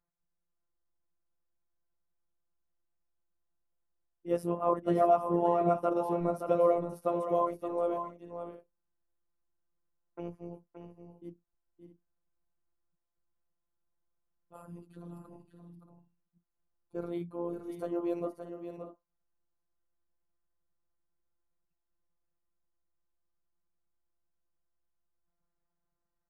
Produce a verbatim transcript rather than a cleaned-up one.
Y eso ahorita ya bajó, en la tarde son más calor, ahorita estamos como veintinueve, veintinueve. Ujú, ujú, y- y- ay, carajo, qué rico, está lloviendo, está lloviendo.